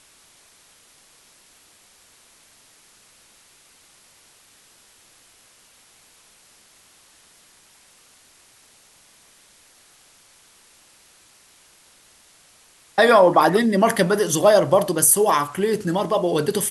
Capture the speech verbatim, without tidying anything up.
ايوه، وبعدين نيمار كان بادئ صغير برضه، بس هو عقليه نيمار بقى ودته